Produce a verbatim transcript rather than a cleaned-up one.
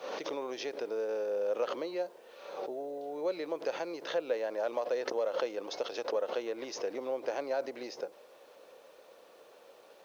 التكنولوجيات الرقميه، ويولي الممتحن يتخلى يعني على المعطيات الورقيه، المستخرجات الورقيه، الليسته. اليوم الممتحن يعدي بليسته.